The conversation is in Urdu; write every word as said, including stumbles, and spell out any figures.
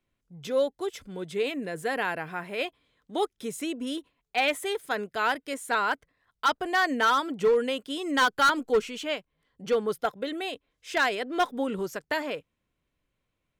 جو کچھ مجھے نظر آ رہا ہے وہ کسی بھی ایسے فنکار کے ساتھ اپنا نام جوڑنے کی ناکام کوشش ہے جو مستقبل میں شاید مقبول ہو سکتا ہے۔